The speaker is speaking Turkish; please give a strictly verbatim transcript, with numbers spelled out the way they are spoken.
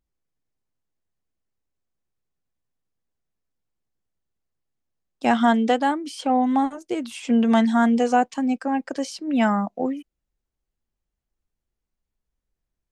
Ya Hande'den bir şey olmaz diye düşündüm. Hani Hande zaten yakın arkadaşım ya. O yüzden